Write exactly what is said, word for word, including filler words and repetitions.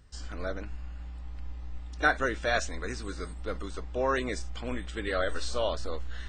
eleven. Not very fascinating, but this was the, it was the boringest Pwnage video I ever saw. So